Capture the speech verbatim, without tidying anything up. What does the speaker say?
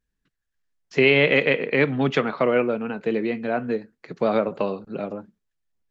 Sí, e- e- es, mucho mejor verlo en una tele bien grande que puedas ver todo, la verdad.